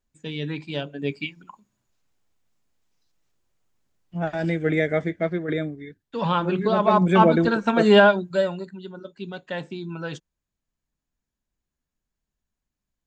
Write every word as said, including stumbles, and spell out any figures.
सही है, देखिए आपने देखी है बिल्कुल। हाँ नहीं, बढ़िया, काफी काफी बढ़िया मूवी है। तो हाँ और भी बिल्कुल, अब मतलब आप मुझे आप एक तरह बॉलीवुड से समझ का। गया गए होंगे कि मुझे मतलब कि मैं कैसी मतलब